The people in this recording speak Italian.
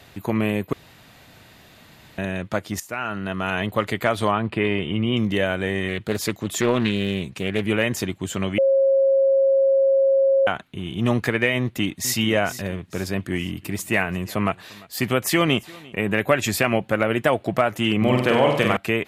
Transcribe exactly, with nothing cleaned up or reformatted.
come eh, Pakistan, ma in qualche caso anche in India, le persecuzioni e le violenze di cui sono vittime i non credenti sia eh, per esempio i cristiani, insomma situazioni eh, delle quali ci siamo per la verità occupati molte volte, ma che